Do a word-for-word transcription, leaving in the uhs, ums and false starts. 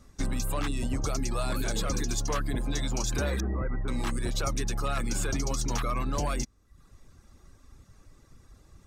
Be funny and you got me laughing. That chop get the sparking if niggas want stack. Life is a movie, this chop get the clap. And he said he won't smoke, I don't know why he